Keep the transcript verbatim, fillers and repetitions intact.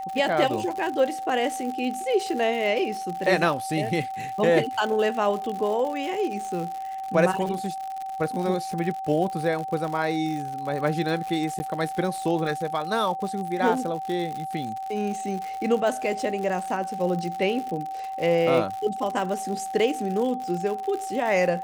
E até os jogadores parecem que desistem, né? É isso. É, não, sim. É. Vamos é. tentar não levar outro gol e é isso. Parece, Mas... quando, o, parece quando o sistema de pontos é uma coisa mais, mais, mais dinâmica e você fica mais esperançoso, né? Você fala, não, consigo virar, sei lá o quê, enfim. Sim, sim. E no basquete era engraçado, você falou de tempo. É, ah. Quando faltava assim, uns três minutos, eu, putz, já era.